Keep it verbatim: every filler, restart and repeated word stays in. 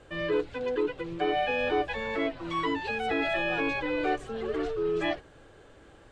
sobie zobaczymy, jest